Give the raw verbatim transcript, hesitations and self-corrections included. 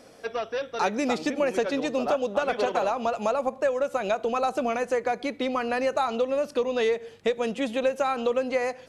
अगदी निश्चितपणे सचिनजी तुमचा मुद्दा लक्षात आला. मला फक्त एवढं सांगा, तुम्हाला असं म्हणायचं आहे का की टीम अण्णांनी आता आंदोलनच करू नये, हे पंचवीस जुलैचं आंदोलन जे आहे